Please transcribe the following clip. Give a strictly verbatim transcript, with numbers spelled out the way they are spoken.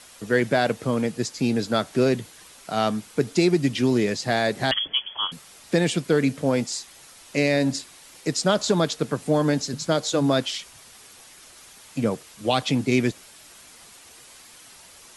a very bad opponent. This team is not good. Um, but David DeJulius had, had finished with thirty points. And it's not so much the performance. It's not so much, you know, watching Davis